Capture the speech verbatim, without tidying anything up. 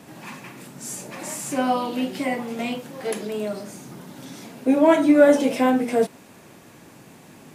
so we can make good meals. We want you guys to come because